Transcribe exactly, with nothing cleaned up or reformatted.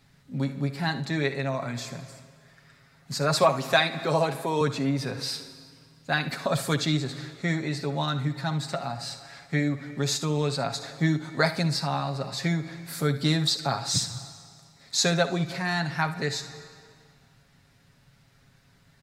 We, we can't do it in our own strength. And so that's why we thank God for Jesus. Thank God for Jesus, who is the one who comes to us, who restores us, who reconciles us, who forgives us, so that we can have this